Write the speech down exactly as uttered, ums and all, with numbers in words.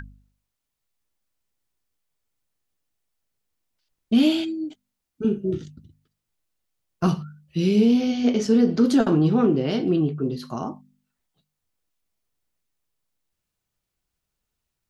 えー、うんうん。あ、えー、え、それどちらも日本で見に行くんですか？